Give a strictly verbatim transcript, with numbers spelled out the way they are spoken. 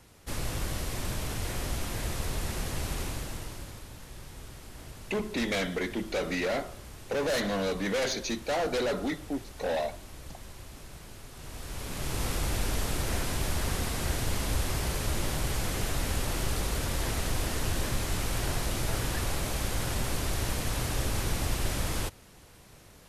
Tutti i membri, tuttavia, provengono da diverse città della Guipúzcoa.